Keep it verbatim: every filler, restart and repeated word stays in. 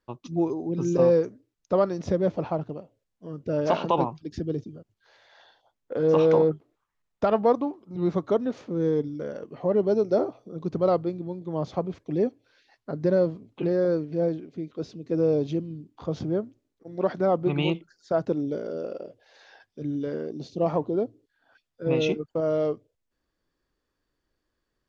بالظبط. وال بالظبط. طبعا الانسيابيه في الحركه بقى، انت صح عندك طبعا. فلكسبيليتي بقى. صح طبعا. أه... تعرف برضو اللي بيفكرني في ال- حوار البادل ده، انا كنت بلعب بينج بونج مع اصحابي في الكليه. عندنا في الكليه فيها في قسم كده جيم خاص بيها، ونروح نلعب بينج بونج جميل. في ساعه ال... ال... الاستراحه وكده. ماشي. أه...